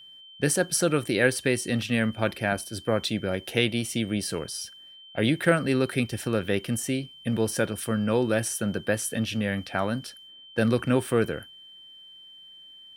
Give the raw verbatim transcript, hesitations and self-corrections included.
This episode of the Aerospace Engineering Podcast is brought to you by K D C Resource. Are you currently looking to fill a vacancy and will settle for no less than the best engineering talent? Then look no further.